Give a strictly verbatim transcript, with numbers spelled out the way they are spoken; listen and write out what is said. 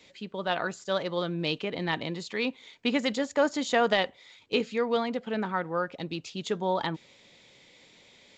people that are still able to make it in that industry, because it just goes to show that if you're willing to put in the hard work and be teachable and